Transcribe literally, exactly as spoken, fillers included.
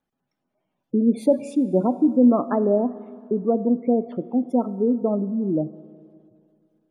Il s'oxyde rapidement à l'air et doit donc être conservé dans l'huile.